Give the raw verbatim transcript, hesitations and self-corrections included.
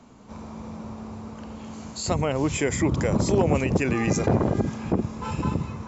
самая лучшая шутка сломанный телевизор